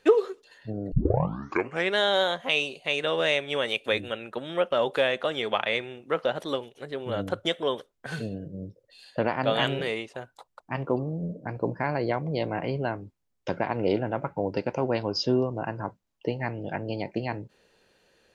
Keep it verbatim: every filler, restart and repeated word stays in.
Cũng thấy nó hay hay đối với em, nhưng mà nhạc Việt mình cũng rất là ok, có nhiều bài em rất là thích luôn, nói chung là ừ. thích nhất luôn. ừ. Thật ra anh còn anh, anh thì sao? Anh cũng anh cũng khá là giống vậy, mà ý là thật ra anh nghĩ là nó bắt nguồn từ cái thói quen hồi xưa mà anh học tiếng Anh rồi anh nghe nhạc tiếng Anh,